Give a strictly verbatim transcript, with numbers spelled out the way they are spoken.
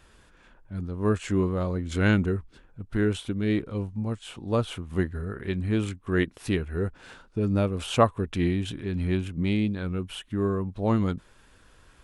and the virtue of Alexander appears to me of much less vigor in his great theatre than that of Socrates in his mean and obscure employment.